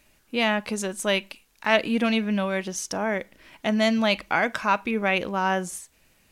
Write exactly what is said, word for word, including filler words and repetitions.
Yeah, because it's like, I, you don't even know where to start. And then like our copyright laws